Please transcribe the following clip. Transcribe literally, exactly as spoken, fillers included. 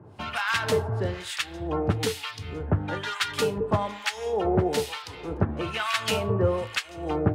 Pirates and show, looking for more, young and old.